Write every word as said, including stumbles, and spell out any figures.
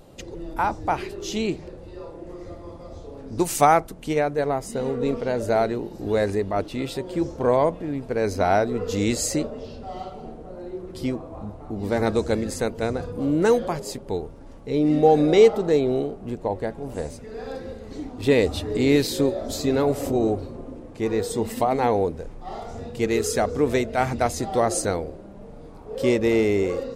a partir do fato que é a delação do empresário Wesley Batista, que o próprio empresário disse que o, o governador Camilo Santana não participou em momento nenhum de qualquer conversa. Gente, isso, se não for querer surfar na onda, querer se aproveitar da situação, querer